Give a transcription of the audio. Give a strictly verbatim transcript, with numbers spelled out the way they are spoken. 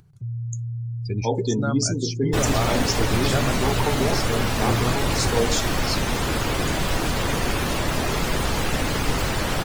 Seine Auf den Wiesen befindet sich eines der größten Vorkommnisse Deutschlands.